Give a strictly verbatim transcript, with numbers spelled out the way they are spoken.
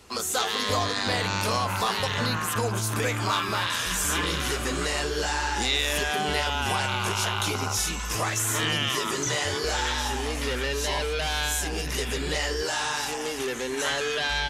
I'm a softly automatic dog. My fuck niggas gon' respect my mind. See me living that life, yeah. Sipping that white bitch, I get it cheap price. See me living that life, see me living that life, see me living that life, see me living that life.